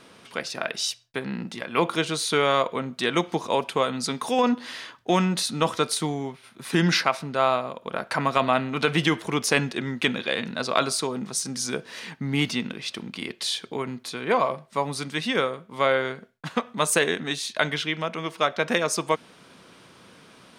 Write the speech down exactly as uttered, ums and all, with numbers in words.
Sprecher. Ich bin Dialogregisseur und Dialogbuchautor im Synchron und noch dazu Filmschaffender oder Kameramann oder Videoproduzent im Generellen. Also alles so, was in diese Medienrichtung geht. Und äh, ja, warum sind wir hier? Weil Marcel mich angeschrieben hat und gefragt hat, hey, hast du Bock,